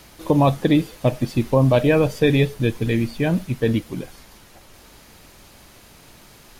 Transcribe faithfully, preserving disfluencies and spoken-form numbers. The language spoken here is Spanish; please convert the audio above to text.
Como actriz participó en variadas series de televisión y películas.